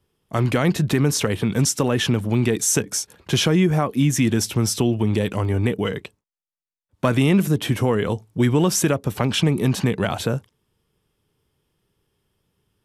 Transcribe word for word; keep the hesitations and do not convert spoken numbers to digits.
I'm going to demonstrate an installation of Wingate six to show you how easy it is to install Wingate on your network. By the end of the tutorial, we will have set up a functioning internet router,